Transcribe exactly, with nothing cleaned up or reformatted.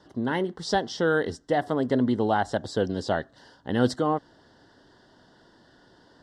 ninety percent sure is definitely going to be the last episode in this arc. I know it's going